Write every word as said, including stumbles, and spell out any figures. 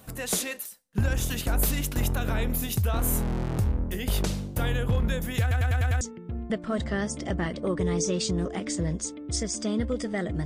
der Shit löscht dich absichtlich, da reimt sich das. Ich, deine Runde wie ein... The podcast about organizational excellence, sustainable development.